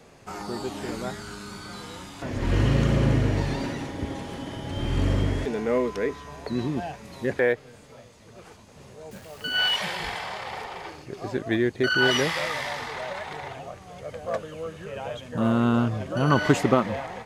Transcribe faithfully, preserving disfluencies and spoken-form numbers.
In the nose, right? Mm-hmm. Yeah. Okay. Is it videotaping right now? Uh, I don't know. Push the button.